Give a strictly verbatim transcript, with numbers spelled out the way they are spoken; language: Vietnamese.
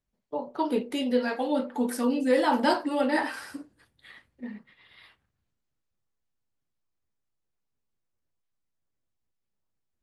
Ồ, không thể tin được là có một cuộc sống dưới lòng đất luôn á.